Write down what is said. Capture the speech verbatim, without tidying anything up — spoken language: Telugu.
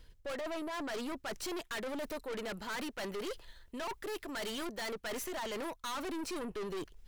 పొడవైన మరియు పచ్చని అడవులతో కూడిన భారీ పందిరి నోక్రెక్ మరియు దాని పరిసరాలను ఆవరించి ఉంటుంది.